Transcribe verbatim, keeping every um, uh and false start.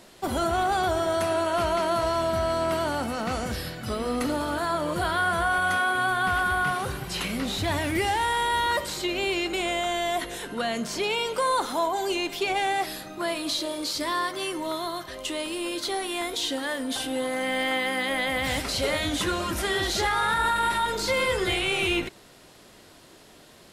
天山热气灭，万顷过红一片，唯剩下你我追着眼成雪。千处此上经历。